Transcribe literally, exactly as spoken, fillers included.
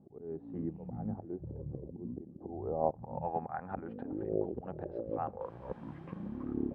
øh, sige, hvor mange har lyst til at tage et mundbind på, og, og hvor mange har lyst til at finde coronapasset frem.